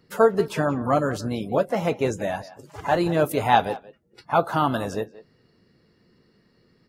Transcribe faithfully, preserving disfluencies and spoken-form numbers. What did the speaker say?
You've heard the term runner's knee. What the heck is that? How do you know if you have it? How common is it?